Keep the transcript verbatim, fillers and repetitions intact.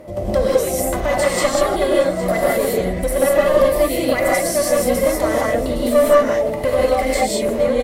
dois. A partir de amanhã, quarta-feira, você vai poder conferir quais as pessoas votaram e informar pelo aplicativo.